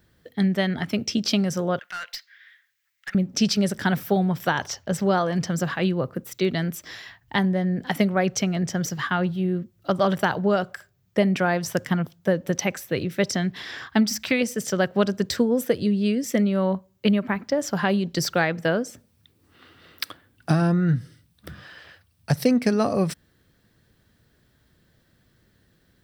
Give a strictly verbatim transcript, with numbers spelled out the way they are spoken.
And then I think teaching is a lot about, I mean, teaching is a kind of form of that as well in terms of how you work with students. And then I think writing in terms of how you, a lot of that work then drives the kind of the, the text that you've written. I'm just curious as to like, what are the tools that you use in your in your practice, or how you describe those? Um, I think a lot of